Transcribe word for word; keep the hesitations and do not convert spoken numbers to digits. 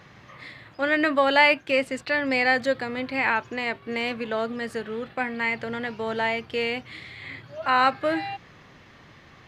उन्होंने बोला है कि सिस्टर मेरा जो कमेंट है आपने अपने व्लॉग में ज़रूर पढ़ना है। तो उन्होंने बोला है कि आप